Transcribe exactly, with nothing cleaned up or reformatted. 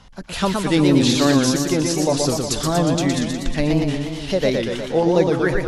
A comforting insurance against loss of time due to pain, headache, or leg grip.